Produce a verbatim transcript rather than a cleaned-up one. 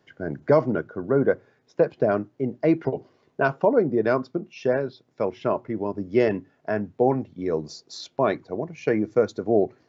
Japan Governor Kuroda steps down in April. Now, following the announcement, shares fell sharply while the yen and bond yields spiked. I want to show you, first of all,